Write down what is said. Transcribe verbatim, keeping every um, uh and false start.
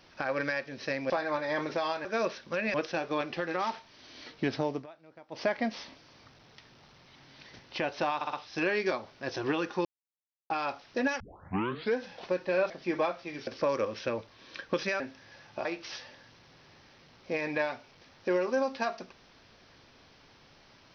I would imagine same with find them on Amazon. It goes. Let's uh, go ahead and turn it off. You just hold the button a couple seconds. Shuts off. So there you go. That's a really cool. Uh, they're not expensive, but uh, a few bucks you can get photos. So we'll see how lights. And uh, they were a little tough to